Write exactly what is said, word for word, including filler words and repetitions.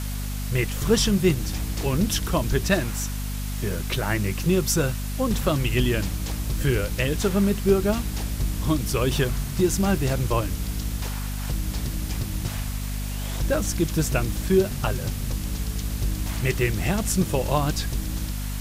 Mit frischem Wind und Kompetenz. Für kleine Knirpse und Familien. Für ältere Mitbürger und solche, die es mal werden wollen. Das gibt es dann für alle. Mit dem Herzen vor Ort